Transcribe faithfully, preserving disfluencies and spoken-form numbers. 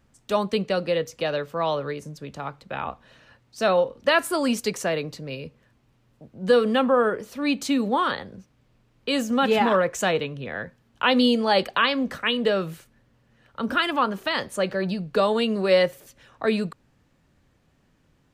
don't think they'll get it together for all the reasons we talked about. So that's the least exciting to me. The number three two one is much yeah. more exciting here. I mean, like, I'm kind of, I'm kind of on the fence. Like, are you going with, are you